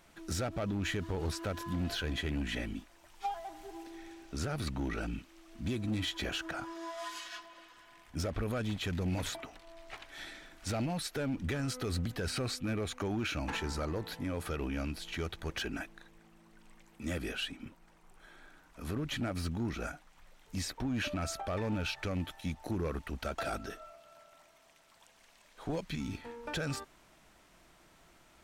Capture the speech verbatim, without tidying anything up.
zapadł się po ostatnim trzęsieniu ziemi. Za wzgórzem biegnie ścieżka. Zaprowadzi cię do mostu. Za mostem gęsto zbite sosny rozkołyszą się zalotnie, oferując ci odpoczynek. Nie wierz im. Wróć na wzgórze i spójrz na spalone szczątki kurortu Takady. Chłopi często